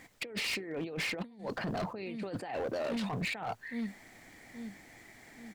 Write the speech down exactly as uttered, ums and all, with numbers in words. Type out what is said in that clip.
就是有时候我可能会坐在我的床上，嗯嗯嗯